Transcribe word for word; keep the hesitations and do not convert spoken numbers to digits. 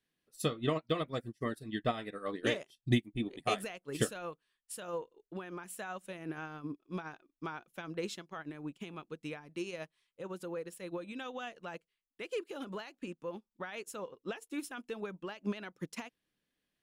So you don't don't have life insurance and you're dying at an earlier yeah. age, leaving people behind. Exactly. Sure. So so when myself and um my my foundation partner, we came up with the idea, it was a way to say, well, you know what? Like, they keep killing black people, right? So let's do something where black men are protected.